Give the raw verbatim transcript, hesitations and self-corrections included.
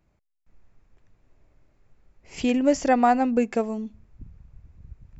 фильмы с романом быковым